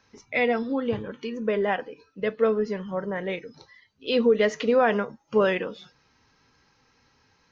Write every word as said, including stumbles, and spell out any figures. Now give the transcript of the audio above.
Eran Julián Ortiz Velarde, de profesión jornalero, y Julia Escribano, poderoso.